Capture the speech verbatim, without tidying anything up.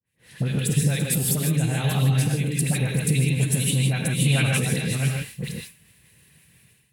Ale prostě se jako spousta lidí zahrála, ale když se to vždycky tak, jak chci nejvíc přesnější, tak většině na světě.